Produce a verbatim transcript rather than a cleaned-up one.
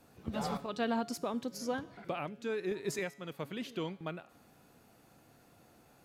Und was für Vorteile hat es, Beamter zu sein? Beamte ist erstmal eine Verpflichtung. Man